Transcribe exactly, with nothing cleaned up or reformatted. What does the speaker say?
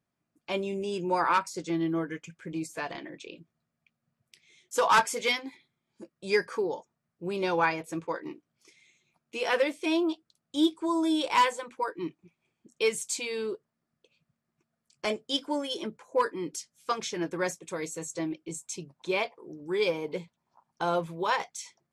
and you need more oxygen in order to produce that energy. So oxygen, you're cool. We know why it's important. The other thing, equally as important, is to an equally important function of the respiratory system is to get rid of what?